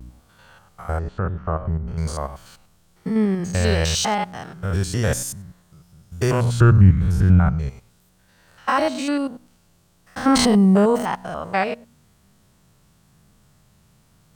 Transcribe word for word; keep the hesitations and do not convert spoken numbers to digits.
还剩下明明了。嗯，是。呃 ，yes。都是名字那里。How did you come to know that though, right?